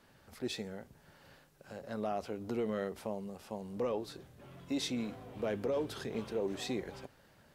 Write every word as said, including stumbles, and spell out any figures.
Vlissinger uh, en later drummer van, van Brood, is hij bij Brood geïntroduceerd.